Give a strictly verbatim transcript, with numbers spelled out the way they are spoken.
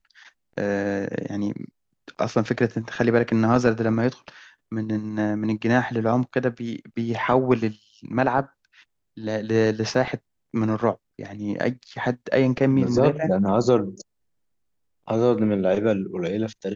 آه يعني اصلا فكره انت خلي بالك ان هازارد لما يدخل من من الجناح للعمق كده بي بيحول الملعب ل- ل- لساحه من الرعب. يعني اي حد ايا كان مين بالظبط، المدافع. لان هازارد هازارد من اللعيبه القليله في تاريخ